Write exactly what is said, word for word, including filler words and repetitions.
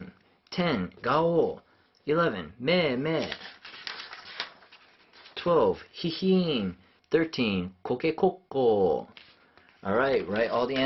ten, gao. eleven, me, me. twelve, hihin. thirteen, koke koko. Alright, write all the